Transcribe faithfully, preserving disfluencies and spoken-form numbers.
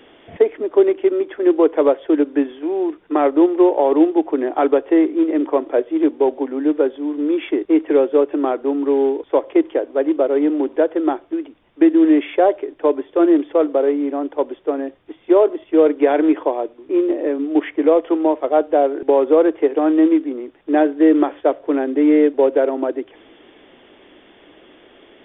فکر میکنه که میتونه با توسل به زور مردم رو آروم بکنه. البته این امکان پذیره، با گلوله و زور میشه اعتراضات مردم رو ساکت کرد، ولی برای مدت محدودی. بدون شک تابستان امسال برای ایران تابستان بسیار بسیار گرمی خواهد بود. این مشکلات رو ما فقط در بازار تهران نمیبینیم، نزد مصرف کننده با درآمد